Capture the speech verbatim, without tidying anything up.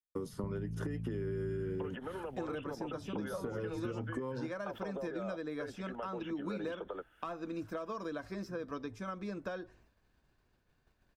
son électriques et en representación de Estados Unidos llegará al frente de una delegación Andrew Wheeler, administrador de la Agencia de Protección Ambiental,